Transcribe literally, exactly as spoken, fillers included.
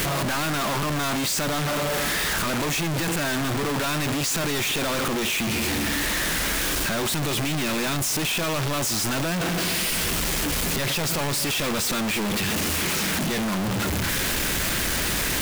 dána ohromná výsada, ale božím dětem budou dány výsady ještě daleko větší. A já už jsem to zmínil, Jan slyšel hlas z nebe. Jak často ho slyšel ve svém životě? Jednou.